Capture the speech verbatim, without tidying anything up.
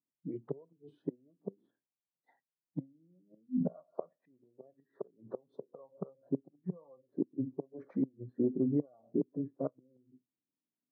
de todos os filtros e as filhas, né, de freio. Então você troca filtro de óleo, filtro de combustível, filtro de ar, filtro de cabine,